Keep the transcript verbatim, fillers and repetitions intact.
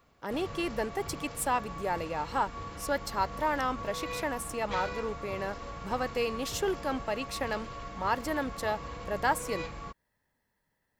अनेके दन्तचिकित्साविद्यालयाः स्वछात्राणां प्रशिक्षणस्य मार्गरूपेण भवते निःशुल्कं परीक्षणं मार्जनं च प्रदास्यन्ति।